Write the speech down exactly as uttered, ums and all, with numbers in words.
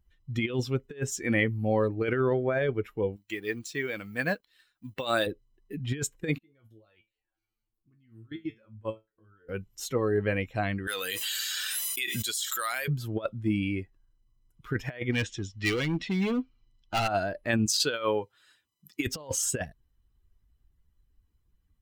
deals with this in a more literal way, which we'll get into in a minute. But just thinking of like when you read a book or a story of any kind, really, it describes what the protagonist is doing to you, uh, and so it's all set.